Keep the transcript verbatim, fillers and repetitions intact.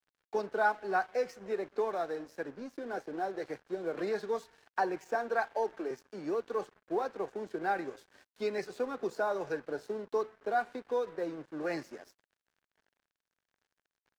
contra la exdirectora del Servicio Nacional de Gestión de Riesgos, Alexandra Ocles, y otros cuatro funcionarios, quienes son acusados del presunto tráfico de influencias.